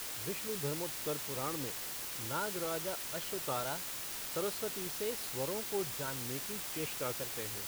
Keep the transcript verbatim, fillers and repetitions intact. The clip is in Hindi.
विष्णु धर्मोत्तर पुराण में नागराजा अश्वतारा सरस्वती से स्वरों को जानने की चेष्टा करते हैं।